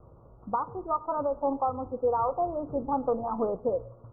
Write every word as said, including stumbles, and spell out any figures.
বার্ষিক রক্ষণাবেক্ষণ কর্মসূচির আওতায় এই সিদ্ধান্ত নেওয়া হয়েছে।